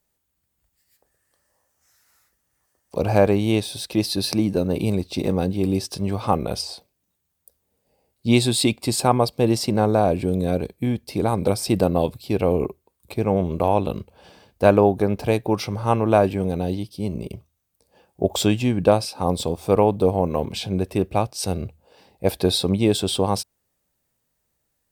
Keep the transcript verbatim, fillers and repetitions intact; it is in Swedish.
Vår Herre Jesus Kristus lidande enligt evangelisten Johannes. Jesus gick tillsammans med sina lärjungar ut till andra sidan av Kirondalen. Där låg en trädgård som han och lärjungarna gick in i. Också Judas, han som förrådde honom, kände till platsen eftersom Jesus och hans